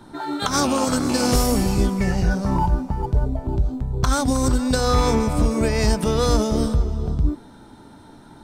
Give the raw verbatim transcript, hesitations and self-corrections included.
I wanna know you now. I wanna know forever.